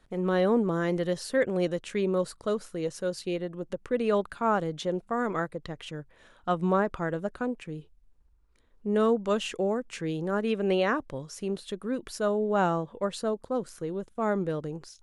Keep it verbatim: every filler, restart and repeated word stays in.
In my own mind, it is certainly the tree most closely associated with the pretty old cottage and farm architecture of my part of the country. No bush or tree, not even the apple, seems to group so well or so closely with farm buildings.